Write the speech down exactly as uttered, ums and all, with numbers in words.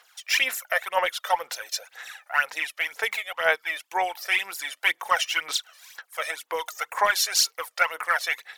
chief economics commentator, and he's been thinking about these broad themes, these big questions, for his book, The Crisis of Democratic